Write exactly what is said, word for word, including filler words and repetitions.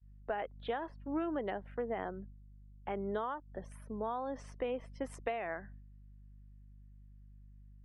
but just room enough for them and not the smallest space to spare.